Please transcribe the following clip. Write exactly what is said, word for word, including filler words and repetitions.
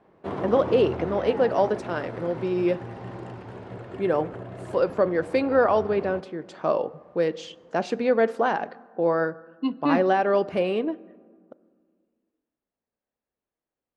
And they'll ache, and they'll ache like all the time, and it'll be, you know, f from your finger all the way down to your toe, which that should be a red flag. Or bilateral pain.